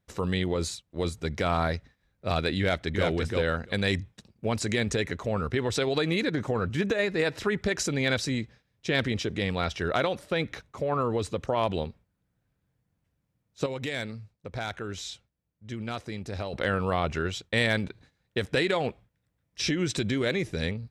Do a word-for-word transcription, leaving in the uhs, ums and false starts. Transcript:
for me was was the guy uh, that you have to go have with to go, there. Go. And they once again take a corner. People are saying, well, they needed a corner. Did they? They had three picks in the N F C Championship game last year. I don't think corner was the problem. So again, the Packers do nothing to help Aaron Rodgers. And if they don't choose to do anything,